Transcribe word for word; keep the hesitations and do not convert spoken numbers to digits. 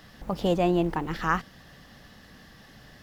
โอเคใจเย็นก่อนนะคะ